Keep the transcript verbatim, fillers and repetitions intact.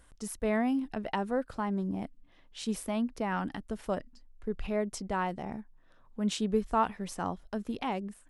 Despairing of ever climbing it, she sank down at the foot, prepared to die there, when she bethought herself of the eggs